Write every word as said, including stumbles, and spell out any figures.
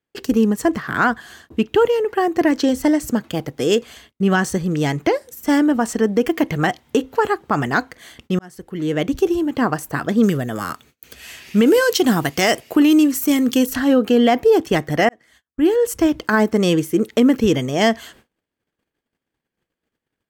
කිරීම සඳහා වික්ටෝරියානු ප්‍රාන්ත රජයේ සැලැස්මක් යටතේ නිවාස හිමියන්ට සෑම වසර දෙකකටම එක්වරක් පමණක් නිවාස කුලිය වැඩි කිරීමට අවස්ථාව හිමිවනවා. මෙම යෝජනාවට කුලී නිවසයන්ගේ සහයෝගය ලැබී ඇති අතර රියල් ස්ටේට් ආයතනය විසින් එම තීරණය